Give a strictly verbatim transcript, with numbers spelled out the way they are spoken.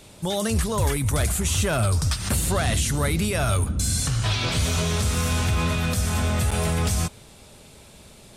Morning Glory Breakfast Show. Fresh Radio.